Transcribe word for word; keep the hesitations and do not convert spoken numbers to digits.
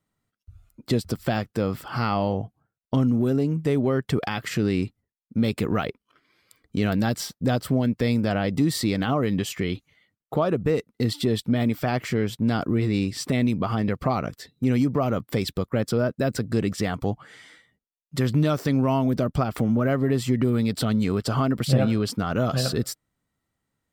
just the fact of how unwilling they were to actually make it right. You know, and that's that's one thing that I do see in our industry quite a bit, is just manufacturers not really standing behind their product. You know, you brought up Facebook, right? So that that's a good example. There's nothing wrong with our platform. Whatever it is you're doing, it's on you. It's one hundred percent yep. you. It's not us. Yep. It's